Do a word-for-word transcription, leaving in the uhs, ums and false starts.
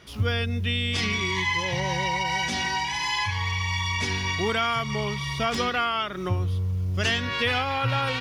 Bendito, juramos adorarnos frente al altar.